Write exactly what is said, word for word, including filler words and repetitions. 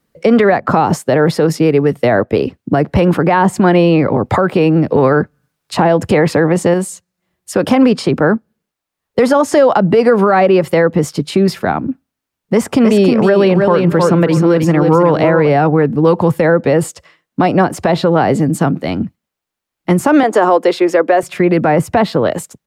indirect costs that are associated with therapy, like paying for gas money or parking or childcare services. So it can be cheaper. There's also a bigger variety of therapists to choose from. This can, this be, can be really, really important, important for somebody, for somebody who lives in a rural in a area where the local therapist might not specialize in something. And some mental health issues are best treated by a specialist,